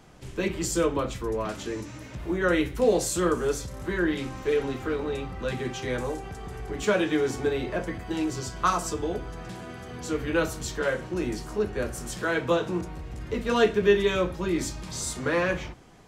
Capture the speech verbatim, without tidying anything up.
Thank you so much for watching. We are a full-service, very family-friendly LEGO channel. We try to do as many epic things as possible. So if you're not subscribed, please click that subscribe button. If you like the video, please smash